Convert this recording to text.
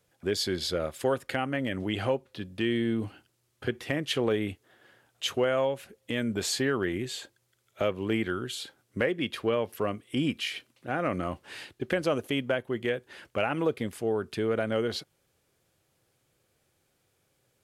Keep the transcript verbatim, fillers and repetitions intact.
This is uh, forthcoming, and we hope to do potentially twelve in the series of leaders, maybe twelve from each. I don't know. Depends on the feedback we get, but I'm looking forward to it. I know there's